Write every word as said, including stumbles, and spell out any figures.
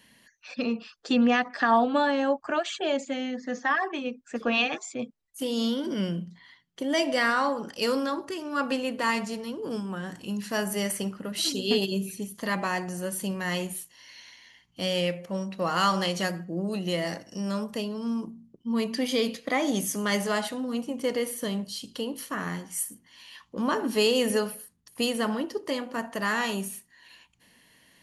Que me acalma é o crochê, você sabe? Você conhece? Sim, que legal. Eu não tenho habilidade nenhuma em fazer assim crochê, esses trabalhos assim mais é, pontual, né, de agulha. Não tenho muito jeito para isso, mas eu acho muito interessante quem faz. Uma vez eu fiz há muito tempo atrás.